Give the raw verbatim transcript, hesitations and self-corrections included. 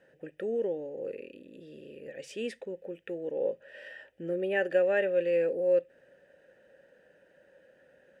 культуру и российскую культуру, но меня отговаривали от